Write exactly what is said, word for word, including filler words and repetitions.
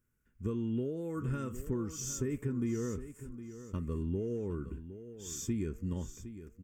The Lord hath forsaken the earth, and the Lord seeth not.